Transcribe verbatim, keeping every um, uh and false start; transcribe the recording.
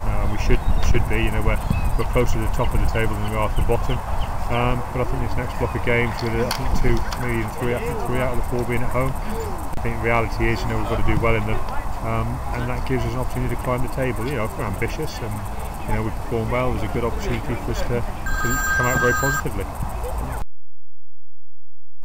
Um, we should should be, you know, we're, we're closer to the top of the table than we are to the bottom. Um, but I think this next block of games, with I think two, maybe even three, I think three out of the four being at home, I think the reality is, you know, we've got to do well in them, um, and that gives us an opportunity to climb the table. You know, if we're ambitious and, you know, we perform well, there's a good opportunity for us to, to come out very positively.